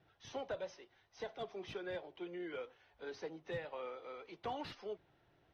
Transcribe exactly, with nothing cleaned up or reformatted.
sont tabassés. Certains fonctionnaires en tenue euh, sanitaire euh, étanche font